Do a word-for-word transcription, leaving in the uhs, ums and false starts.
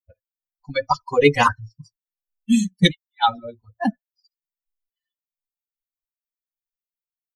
come pacco regalo per inviarlo al